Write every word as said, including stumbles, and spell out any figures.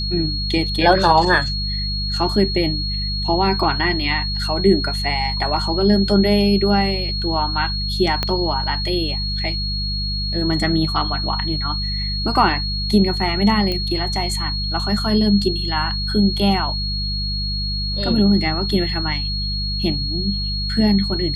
อืมเกตเกแล้วน้ตเขาองอ่ะเขาเคยเป็นเพราะว่าก่อนหน้าเนี้ยเขาดื่มกาแฟแต่ว่าเขาก็เริ่มต้นด้วยด้วยตัวมัคคิอาโต้อะลาเต้อะใครเออมันจะมีความหวานหวานอยู่เนาะเมื่อก่อนอะกินกาแฟไม่ได้เลยกินแล้วใจสั่นแล้วค่อยๆเริ่มกินทีละครึ่งแก้วอืมก็ไม่รู้เหมือนกันว่ากินไปทำไมเห็นเพื่อนคนอื่น